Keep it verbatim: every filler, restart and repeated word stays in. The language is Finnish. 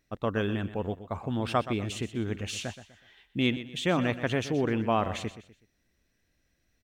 todellinen porukka, homo sapiensit yhdessä, niin se on ehkä se suurin vaara sitten.